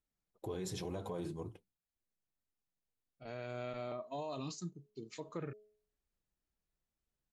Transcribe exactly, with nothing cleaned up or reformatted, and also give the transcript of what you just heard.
كويسه، شغلها كويس برضو. اه آه، انا اصلا كنت بفكر